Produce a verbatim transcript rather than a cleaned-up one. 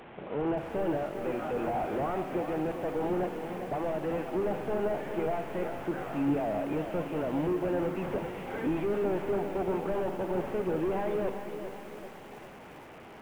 una zona de, de la, lo amplio que es nuestra comuna, vamos a tener una zona que va a ser subsidiada, y eso es una muy buena noticia. Y yo lo decía un poco en broma, un poco en serio, diez años